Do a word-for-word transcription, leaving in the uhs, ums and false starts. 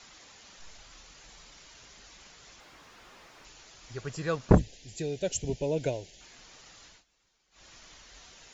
Я потерял пульт. Сделай так, чтобы полагал.